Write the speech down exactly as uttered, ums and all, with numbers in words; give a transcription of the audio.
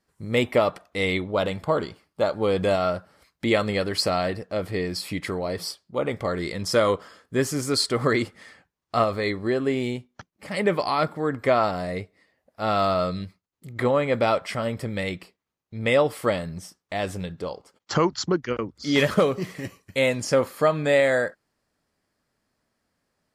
make up a wedding party that would uh, be on the other side of his future wife's wedding party. And so this is the story of a really kind of awkward guy um, going about trying to make male friends as an adult. Totes my goats. You know, and so from there,